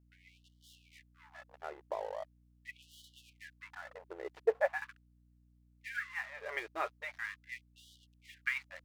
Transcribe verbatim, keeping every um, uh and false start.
How you follow up? Secret information. yeah, yeah, I mean, it's not secret. It's basic.